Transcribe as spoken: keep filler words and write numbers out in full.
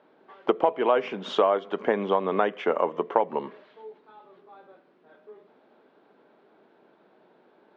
The population size depends on the nature of the problem.